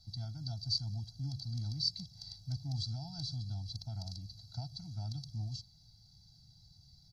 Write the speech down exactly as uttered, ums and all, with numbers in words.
Tajā gadā tas jau būtu ļoti lieliski, bet mūsu galvenais uzdevums ir parādīt, ka katru gadu mūsu